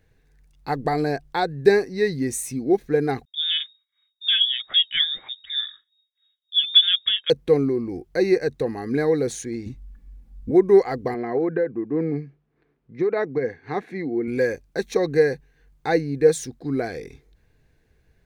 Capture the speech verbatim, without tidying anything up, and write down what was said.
Agbalẽ ade yeye si woƒlena etɔ̃ lolo eye etɔ̃ mamlɛawo le sue. Woɖo agbalẽawo ɖe ɖoɖo nu. Dzoɖagbe hafi wòle etsɔ ge ayi ɖe suku lae.